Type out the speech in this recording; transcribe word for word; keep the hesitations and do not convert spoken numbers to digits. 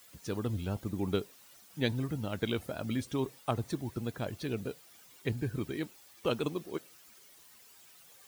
കച്ചവടമില്ലാത്തതുകൊണ്ട് ഞങ്ങളുടെ നാട്ടിലെ family store അടച്ചുപൂട്ടുന്ന കാഴ്ച കണ്ട് എന്റെ ഹൃദയം തകർന്നു പോയി.